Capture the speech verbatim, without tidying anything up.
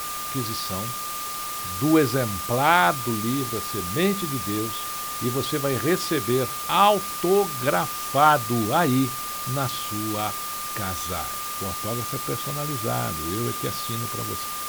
aquisição do exemplar do livro A Semente de Deus e você vai receber autografado aí na sua casa. O autógrafo é personalizado, eu é que assino para você.